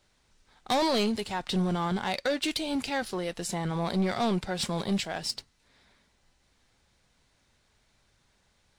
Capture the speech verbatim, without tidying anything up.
"Only," the captain went on, "I urge you to aim carefully at this animal in your own personal interest.